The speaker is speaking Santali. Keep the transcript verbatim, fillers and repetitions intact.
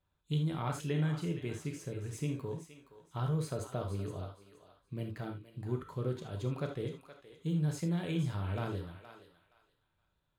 ᱤᱧ ᱟᱸᱥ ᱞᱮᱱᱟ ᱡᱮ ᱵᱮᱥᱤᱠ ᱥᱟᱨᱵᱷᱤᱥᱤᱝ ᱠᱚ ᱟᱨᱦᱚᱸ ᱥᱚᱥᱛᱟ ᱦᱩᱭᱩᱜᱼᱟ, ᱢᱮᱱᱠᱷᱟᱱ ᱜᱩᱴ ᱠᱷᱚᱨᱚᱪ ᱟᱸᱡᱚᱢ ᱠᱟᱛᱮ ᱤᱧ ᱱᱟᱥᱮᱱᱟᱜ ᱤᱧ ᱦᱟᱦᱟᱲᱟ ᱞᱮᱱᱟ ᱾